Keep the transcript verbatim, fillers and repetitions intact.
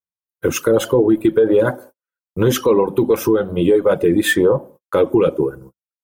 Euskarazko Wikipediak noizko lortuko zuen milioi bat edizio kalkulatu genuen.